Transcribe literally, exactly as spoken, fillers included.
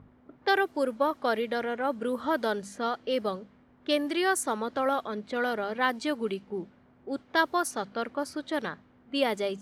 ଉତ୍ତର ପୂର୍ବ କରିଡରର ବୃହଦ୍ ଅଂଶ ଏବଂ କେନ୍ଦ୍ରୀୟ ସମତଳ ଅଞ୍ଚଳର ରାଜ୍ୟଗୁଡ଼ିକୁ ଉତ୍ତାପ ସତର୍କ ସୂଚନା ଦିଆଯାଇଛି।